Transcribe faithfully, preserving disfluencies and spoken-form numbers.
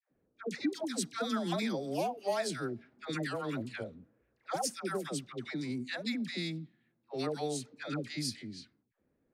People can spend their money a lot wiser than the government can. That's the difference between the N D P, the Liberals, and the P Cs.